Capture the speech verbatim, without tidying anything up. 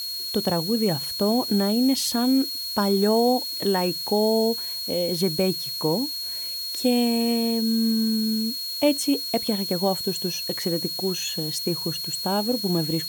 το τραγούδι αυτό να είναι σαν παλιό λαϊκό ε, ζεμπέκικο και ε, έτσι έπιασα κι εγώ αυτούς τους εξαιρετικούς στίχους του Σταύρου που με βρίσκουν